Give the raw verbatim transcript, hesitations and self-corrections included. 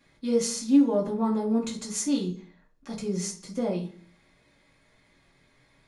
Yes, you are the one I wanted to see. That is, today.